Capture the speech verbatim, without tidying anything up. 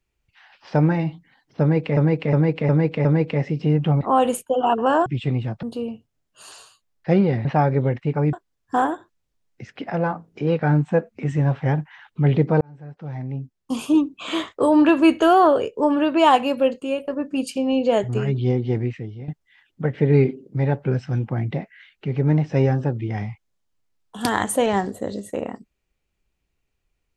समय समय कै- समय कै- समय कै- समय कै- समय कैसी चीज है जो हमें और इसके अलावा? पीछे नहीं जाता. जी। सही है, ऐसा आगे बढ़ती है कभी. हाँ। इसके अलावा एक आंसर इज इनफ यार, मल्टीपल आंसर तो है नहीं. उम्र भी तो, उम्र भी आगे बढ़ती है, कभी पीछे नहीं जाती। हाँ ये ये भी सही है, बट फिर भी मेरा प्लस वन पॉइंट है क्योंकि मैंने सही आंसर दिया है. हाँ, सही आंसर है, सही आंसर।